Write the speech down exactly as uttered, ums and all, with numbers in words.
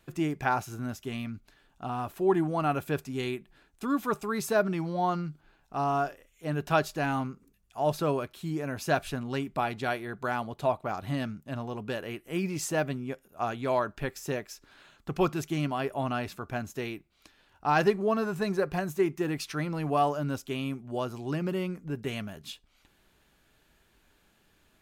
fifty-eight passes in this game, uh, forty-one out of fifty-eight, threw for three seventy-one uh, and a touchdown. Also a key interception late by Jair Brown. We'll talk about him in a little bit. An eighty-seven uh, yard pick six to put this game on ice for Penn State. I think one of the things that Penn State did extremely well in this game was limiting the damage.